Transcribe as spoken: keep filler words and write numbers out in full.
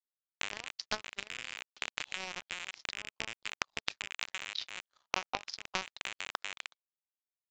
built a very detailed and historical collection are also often included.